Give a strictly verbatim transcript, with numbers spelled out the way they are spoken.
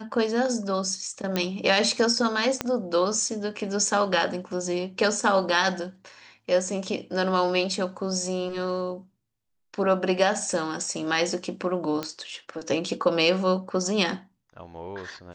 coisas doces também. Eu acho que eu sou mais do doce do que do salgado, inclusive. Porque o salgado, eu assim que normalmente eu cozinho por obrigação, assim, mais do que por gosto. Tipo, eu tenho que comer, eu vou cozinhar. Almoço, né?